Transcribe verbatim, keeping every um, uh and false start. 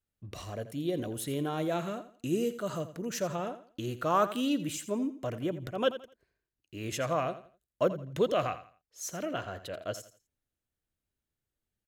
भारतीयनौसेनायाः एकः पुरुषः एकाकी विश्वं पर्यभ्रमत्, एषः अद्भुतः, सरलः च अस्ति।